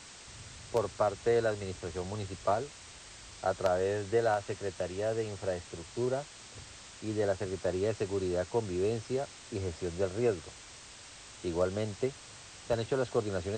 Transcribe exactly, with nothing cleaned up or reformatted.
por parte de la administración municipal a través de la Secretaría de Infraestructura y de la Secretaría de Seguridad, Convivencia y Gestión del Riesgo. Igualmente, se han hecho las coordinaciones